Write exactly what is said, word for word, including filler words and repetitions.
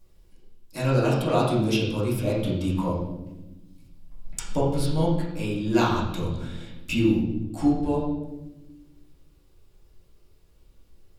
E allora dall'altro lato invece poi rifletto e dico, Pop Smoke è il lato più cupo,